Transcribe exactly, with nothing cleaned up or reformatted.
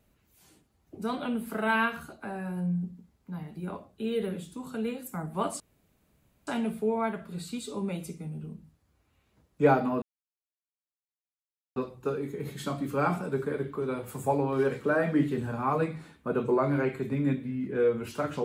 Dan een vraag uh, nou ja, die al eerder is toegelicht. Maar wat zijn de voorwaarden precies om mee te kunnen doen? Ja, nou, dat, dat, ik, ik snap die vraag. Daar, daar, daar vervallen we weer een klein beetje in herhaling. Maar de belangrijke dingen die uh, we straks al